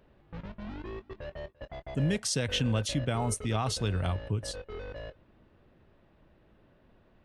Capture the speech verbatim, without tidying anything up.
The mix section lets you balance the oscillator outputs